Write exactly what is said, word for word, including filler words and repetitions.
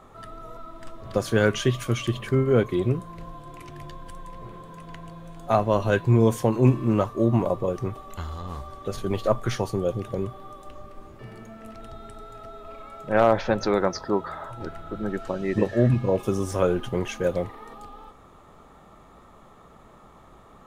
dass wir halt Schicht für Schicht höher gehen, aber halt nur von unten nach oben arbeiten. Aha. Dass wir nicht abgeschossen werden können. Ja, ich fände es sogar ganz klug. Würde mir gefallen, die Idee. Nach oben drauf ist es halt ein wenig schwerer.